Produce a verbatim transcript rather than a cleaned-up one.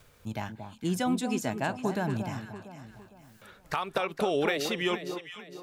이정주 기자가 보도합니다. 다음 달부터 올해 십이월